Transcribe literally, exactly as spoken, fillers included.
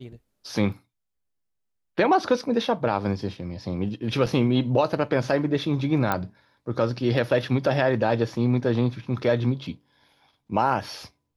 Sim. Tem umas coisas que me deixam brava nesse filme, assim. Me, tipo assim, me bota pra pensar e me deixa indignado. Por causa que reflete muito a realidade, assim, e muita gente não quer admitir. Mas...